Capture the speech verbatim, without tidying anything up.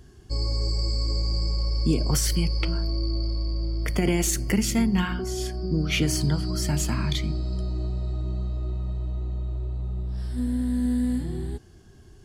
Je o světle, které skrze nás může znovu zazářit.